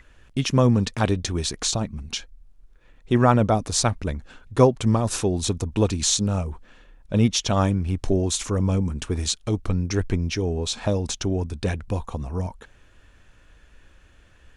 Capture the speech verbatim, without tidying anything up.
Each moment added to his excitement. He ran about the sapling, gulped mouthfuls of the bloody snow, and each time he paused for a moment with his open, dripping jaws held toward the dead buck on the rock.